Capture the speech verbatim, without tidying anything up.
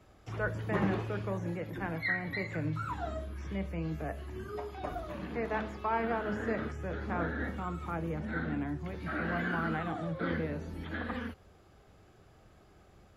Start spinning in circles and getting kind of frantic and sniffing, but okay, that's five out of six that have gone potty after dinner. Waiting for one more, and I don't know who it is.